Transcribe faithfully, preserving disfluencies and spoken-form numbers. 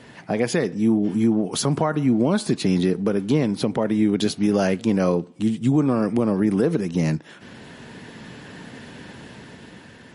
like I said, you, you, some part of you wants to change it, but again, some part of you would just be like, you know, you, you wouldn't want to relive it again.